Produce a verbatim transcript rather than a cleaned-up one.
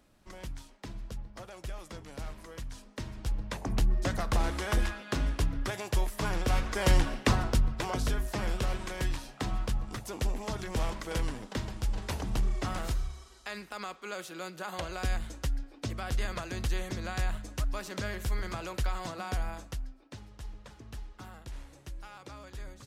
All them girls, they been average. Check out my day. They can go friend like them. My chef friend like me. It's a holy my baby. Anytime I pull up, she don't drown on liar. If I dare, my lunge, me liar. But she bury for me, my long car on liar.